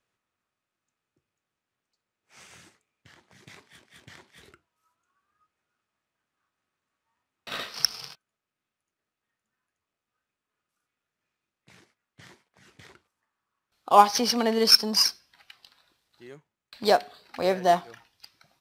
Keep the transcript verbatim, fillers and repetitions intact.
Oh, I see someone in the distance. Do you? Yep, way over there.